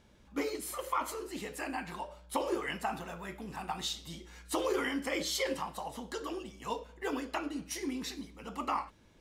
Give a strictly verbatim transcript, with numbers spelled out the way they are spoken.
每次发生这些灾难之后，总有人站出来为共产党洗地，总有人在现场找出各种理由，认为当地居民是你们的不当。